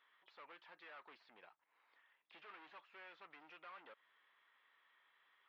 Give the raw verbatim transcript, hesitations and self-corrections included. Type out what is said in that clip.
석을 차지하고 있습니다. 기존 의석수에서 민주당은